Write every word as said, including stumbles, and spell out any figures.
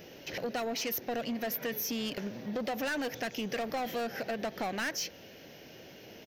Udało się sporo inwestycji budowlanych, takich drogowych dokonać.